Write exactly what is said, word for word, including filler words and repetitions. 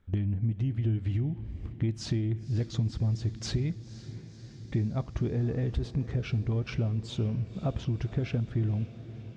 den Medieval View G C sechsundzwanzig C, den aktuell ältesten Cache in Deutschland, absolute Cache-Empfehlung.